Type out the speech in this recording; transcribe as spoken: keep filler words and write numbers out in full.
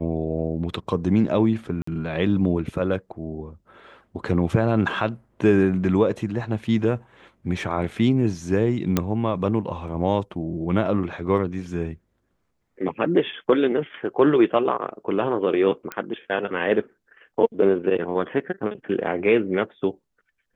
ومتقدمين قوي في العلم والفلك و... وكانوا فعلا حد دلوقتي اللي احنا فيه ده مش عارفين ازاي ان هما بنوا الاهرامات ونقلوا الحجارة دي ازاي. محدش، كل الناس كله بيطلع كلها نظريات، محدش فعلا عارف هو ده ازاي. هو الفكرة كمان في الإعجاز نفسه.